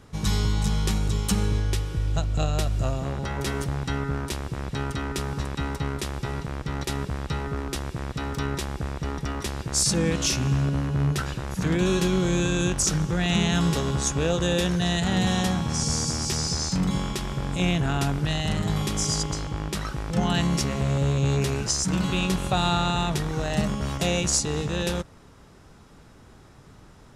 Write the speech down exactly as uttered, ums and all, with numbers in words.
Uh-oh. Searching through the roots and brambles, wilderness in our midst. One day, sleeping far away, a cigarette.